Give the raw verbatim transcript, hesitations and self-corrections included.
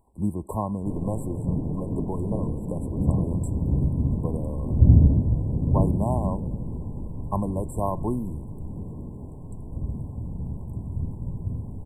leave a comment, leave a message, let the boy know that's what y'all into. But uh, right now, I'm gonna let y'all breathe.